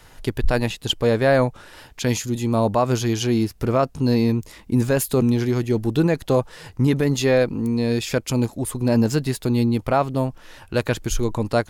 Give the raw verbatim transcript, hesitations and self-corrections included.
Takie pytania się też pojawiają. Część ludzi ma obawy, że jeżeli jest prywatny inwestor, jeżeli chodzi o budynek, to nie będzie świadczonych usług na N F Z. Jest to nie, nieprawdą. Lekarz pierwszego kontaktu